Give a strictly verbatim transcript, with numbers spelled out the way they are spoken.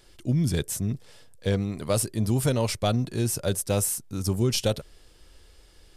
umsetzen. Ähm, was insofern auch spannend ist, als dass sowohl Stadt